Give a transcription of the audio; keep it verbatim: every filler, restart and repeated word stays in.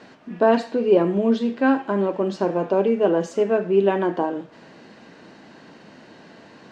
Va estudiar música en el conservatori de la seva vila natal.